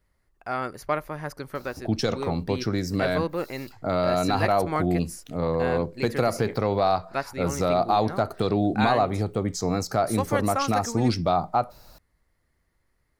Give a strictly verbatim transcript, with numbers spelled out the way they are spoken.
Uh, Spotify has confirmed that Kučerkom. Počuli sme in, uh, nahrávku markets, uh, Petra Petrova z auta, ktorú mala vyhotoviť Slovenská informačná služba. A